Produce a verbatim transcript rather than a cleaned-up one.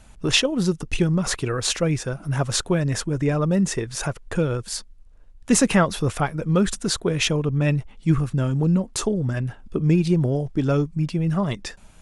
The shoulders of the pure muscular are straighter and have a squareness where the alimentives have curves. This accounts for the fact that most of the square-shouldered men you have known were not tall men, but medium or below medium in height.